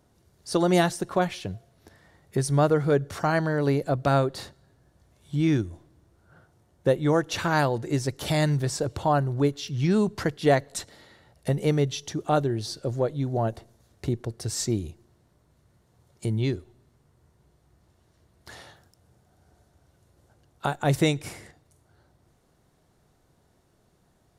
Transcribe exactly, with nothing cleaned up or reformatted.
So let me ask the question, is motherhood primarily about you? That your child is a canvas upon which you project an image to others of what you want people to see in you? I, I think